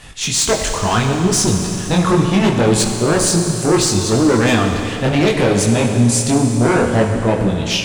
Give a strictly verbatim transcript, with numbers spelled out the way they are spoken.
She stopped crying and listened, and could hear those awesome voices all around, and the echoes made them still more hobgoblinish.